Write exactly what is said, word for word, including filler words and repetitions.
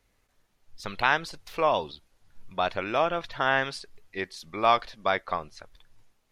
Sometimes it flows, but a lot of times it's blocked by concept.